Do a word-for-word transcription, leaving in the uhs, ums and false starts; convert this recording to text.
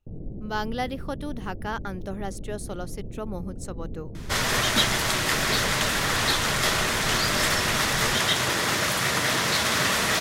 বাংলাদেশতো ঢাকা আন্তঃৰাষ্ট্ৰীয় চলচ্চিত্ৰ মহোৎসৱতো